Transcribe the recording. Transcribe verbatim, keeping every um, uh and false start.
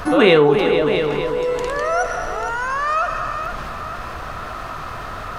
Will.